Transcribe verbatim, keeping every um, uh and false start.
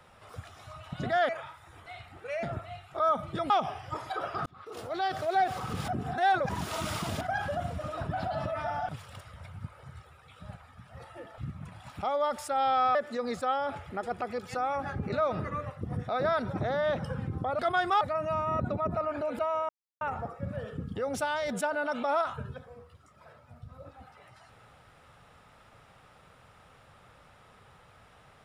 Sige. Oh, yung oh. Ulit, ulit. Del. Hawak sa yung isa, nakatakip sa ilong. Oh, yan. Eh, para kamay mo. Kang uh, tumatalon doon sa yung sa EDSA na nagbaha.